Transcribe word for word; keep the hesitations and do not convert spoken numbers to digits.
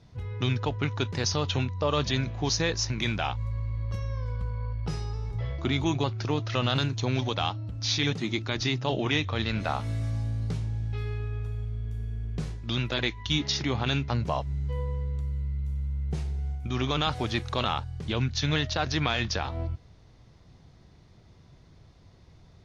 눈꺼풀 끝에서 좀 떨어진 곳에 생긴다. 그리고 겉으로 드러나는 경우보다 치유되기까지 더 오래 걸린다. 눈다래끼 치료하는 방법. 누르거나 꼬집거나 염증을 짜지 말자.